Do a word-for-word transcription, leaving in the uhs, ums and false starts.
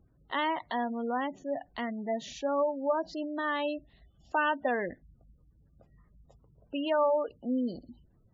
I am late and so watching my father bill me.